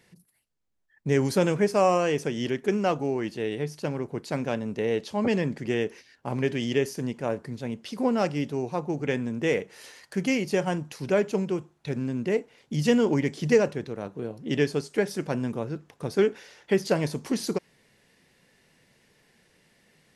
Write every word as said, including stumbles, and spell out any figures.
네, 우선은 회사에서 일을 끝나고 이제 헬스장으로 곧장 가는데 처음에는 그게 아무래도 일했으니까 굉장히 피곤하기도 하고 그랬는데 그게 이제 한 두 달 정도 됐는데 이제는 오히려 기대가 되더라고요. 이래서 스트레스를 받는 것을, 것을 헬스장에서 풀 수가